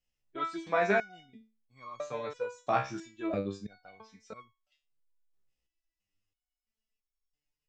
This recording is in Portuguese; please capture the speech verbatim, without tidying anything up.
Eu assisto mais anime em relação a essas partes assim, de lado ocidental, assim, sabe?